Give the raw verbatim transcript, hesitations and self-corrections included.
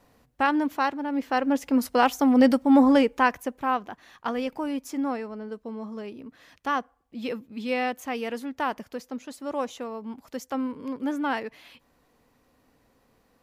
Певним фермерам і фермерським господарствам вони допомогли, так, це правда, але якою ціною вони допомогли їм? Так, є, є, це, є результати, хтось там щось вирощував, хтось там, ну, не знаю.